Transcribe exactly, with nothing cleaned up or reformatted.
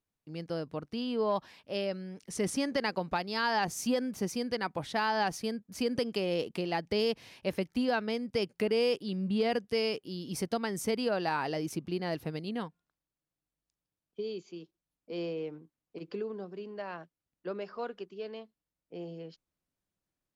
deportivo, eh, se sienten acompañadas, sien, se sienten apoyadas, sien, sienten que, que la T efectivamente cree, invierte y, y se toma en serio la, la disciplina del femenino? Sí, sí. Eh, el club nos brinda lo mejor que tiene. Eh,